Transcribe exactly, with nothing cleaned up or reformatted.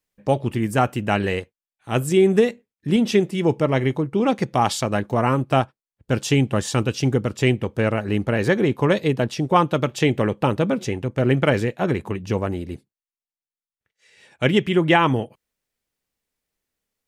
poco utilizzati dalle aziende, l'incentivo per l'agricoltura che passa dal quaranta per cento al sessantacinque per cento per le imprese agricole e dal cinquanta per cento all'ottanta per cento per le imprese agricole giovanili. Riepiloghiamo